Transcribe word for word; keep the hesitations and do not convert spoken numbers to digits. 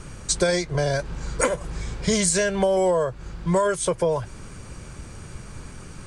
statement. He's in more merciful